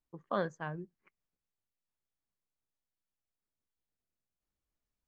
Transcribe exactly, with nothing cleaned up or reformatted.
Sou fã, sabe?